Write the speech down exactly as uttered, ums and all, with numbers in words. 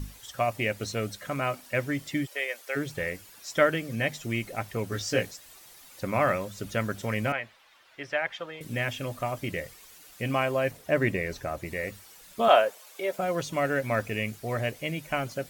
Coffee episodes come out every Tuesday and Thursday, starting next week, October sixth. Tomorrow, September twenty-ninth, is actually National Coffee Day. In my life, every day is Coffee Day, but if I were smarter at marketing or had any concept